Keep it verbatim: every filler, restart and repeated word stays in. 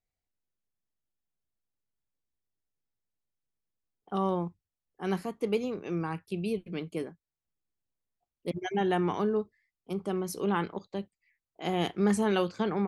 اه، انا خدت بالي مع الكبير من كده. لان انا لما اقول له انت مسؤول عن اختك، آه مثلا لو اتخانقوا